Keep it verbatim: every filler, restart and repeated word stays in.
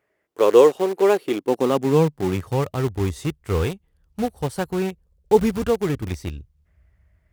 প্ৰদৰ্শন কৰা শিল্পকলাবোৰৰ পৰিসৰ আৰু বৈচিত্ৰ্যই মোক সঁচাকৈয়ে অভিভূত কৰি তুলিছিল।